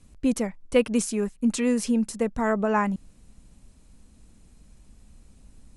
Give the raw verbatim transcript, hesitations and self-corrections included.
Peter, take this youth, introduce him to the Parabolani.